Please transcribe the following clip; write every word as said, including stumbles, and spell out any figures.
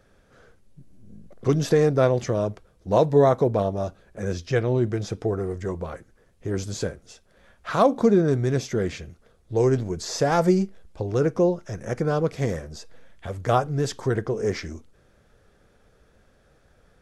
couldn't stand Donald Trump, loved Barack Obama, and has generally been supportive of Joe Biden. Here's the sentence. How could an administration loaded with savvy political and economic hands have gotten this critical issue